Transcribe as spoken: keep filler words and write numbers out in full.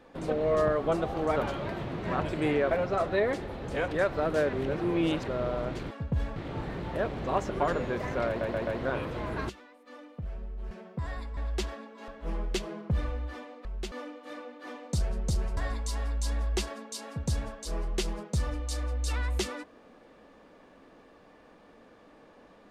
More wonderful ride. Have to be uh, right out there. Yep. Yep, out there. That's me. Uh, yep, lots of part of this uh, event.